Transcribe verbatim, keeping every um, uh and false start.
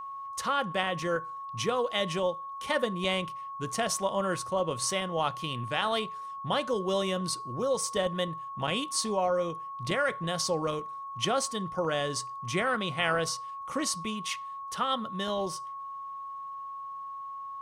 Todd Badger, Joe Edgel, Kevin Yank, the Tesla Owners Club of San Joaquin Valley, Michael Williams, Will Stedman, Mait Suaru, Derek Nesselrote, Justin Perez, Jeremy Harris, Chris Beach, Tom Mills,